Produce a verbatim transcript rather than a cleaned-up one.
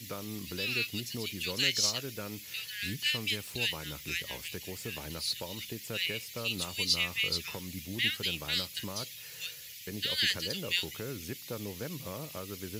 dann blendet nicht nur die Sonne gerade, dann sieht es schon sehr vorweihnachtlich aus. Der große Weihnachtsbaum steht seit gestern, nach und nach äh, kommen die Buden für den Weihnachtsmarkt. Wenn ich auf den Kalender gucke, siebter November, also wir sind